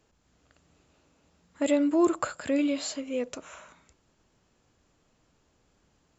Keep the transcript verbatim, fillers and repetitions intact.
оренбург крылья советов